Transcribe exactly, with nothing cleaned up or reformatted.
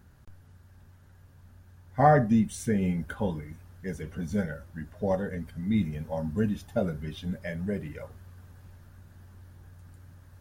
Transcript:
Hardeep Singh Kohli is a presenter, reporter and comedian on British television and radio.